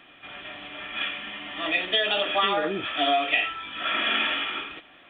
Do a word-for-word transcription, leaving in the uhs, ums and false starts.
Um, is there another flower? Oh, okay.